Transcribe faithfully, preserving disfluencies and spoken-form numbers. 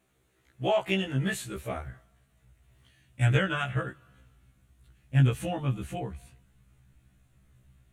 walking in the midst of the fire, and they're not hurt. And the form of the fourth